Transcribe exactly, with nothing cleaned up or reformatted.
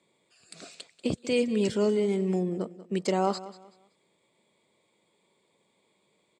Este es mi rol en el mundo, mi trabajo.